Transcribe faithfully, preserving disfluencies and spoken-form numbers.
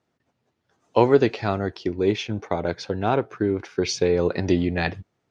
Over-the-counter chelation products are not approved for sale in the United States.